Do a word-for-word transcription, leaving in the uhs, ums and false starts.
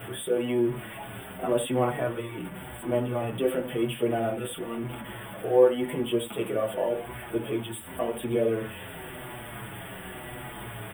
So you, unless you want to have a menu on a different page but not on this one, or you can just take it off all the pages altogether.